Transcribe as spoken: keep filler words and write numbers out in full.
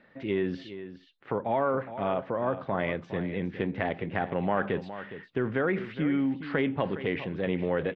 is is for our uh, for our clients in, in fintech and capital markets, there are very few trade publications anymore that